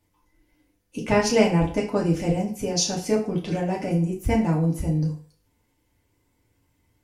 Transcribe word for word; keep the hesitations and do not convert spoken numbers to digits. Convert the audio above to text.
Ikasleen arteko diferentzia soziokulturalak gainditzen laguntzen du.